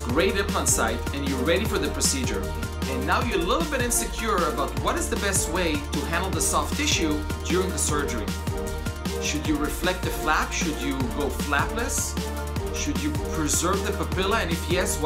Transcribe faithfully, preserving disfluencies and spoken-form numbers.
great implant site and you're ready for the procedure, and now you're a little bit insecure about what is the best way to handle the soft tissue during the surgery. Should you reflect the flap? Should you go flapless? Should you preserve the papilla? And if yes,